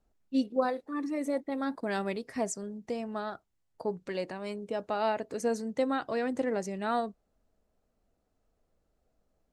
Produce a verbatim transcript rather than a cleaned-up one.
Igual, parce, ese tema con América es un tema completamente aparte, o sea, es un tema obviamente relacionado,